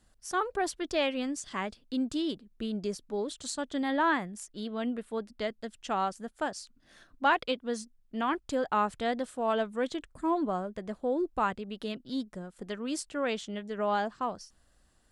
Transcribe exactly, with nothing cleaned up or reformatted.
Some Presbyterians had indeed been disposed to such an alliance even before the death of Charles the First, but it was not till after the fall of Richard Cromwell that the whole party became eager for the restoration of the royal house.